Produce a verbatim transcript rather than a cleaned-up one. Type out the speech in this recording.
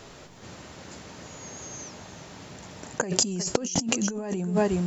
какие источники говорим